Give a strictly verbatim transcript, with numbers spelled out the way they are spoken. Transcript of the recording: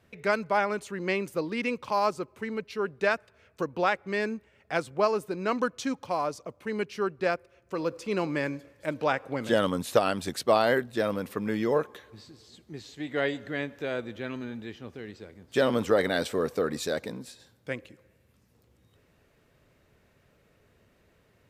Gun violence remains the leading cause of premature death for black men, as well as the number two cause of premature death for Latino men and black women. Gentleman's time's expired. Gentleman from New York. Mister Speaker, I grant uh, the gentleman an additional thirty seconds. Gentleman's recognized for thirty seconds. Thank you.